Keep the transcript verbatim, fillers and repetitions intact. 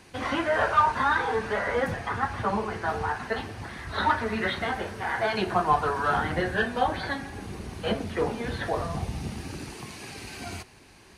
You see that at all times there is absolutely no lessening. So what you're either standing at any point while the ride is in motion. Enjoy your swirl.